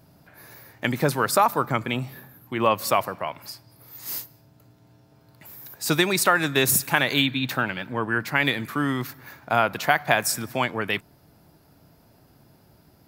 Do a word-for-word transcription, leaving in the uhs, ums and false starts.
And because we're a software company, we love software problems. So then we started this kind of A B tournament where we were trying to improve uh, the trackpads to the point where they